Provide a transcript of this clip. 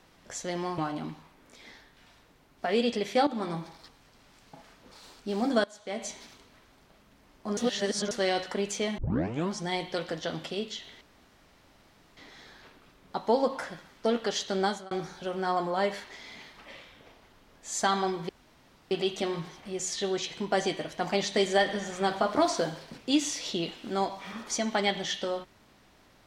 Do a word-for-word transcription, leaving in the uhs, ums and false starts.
к своему вниманию. Поверить ли Фелдману? Ему двадцать пять. Он слышит свое открытие. Знает только Джон Кейдж. А Поллок только что назван журналом Life самым великим из живущих композиторов. Там, конечно, стоит знак вопроса «is he?», но всем понятно, что